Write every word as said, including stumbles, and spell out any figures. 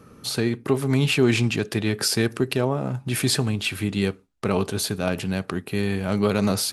Não sei, provavelmente hoje em dia teria que ser porque ela dificilmente viria pra outra cidade, né? Porque agora nas